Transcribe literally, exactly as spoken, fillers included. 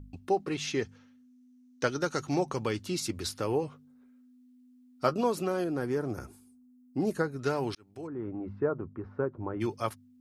поприще, тогда как мог обойтись и без того. Одно знаю, наверное, никогда уже более не сяду писать мою авторскую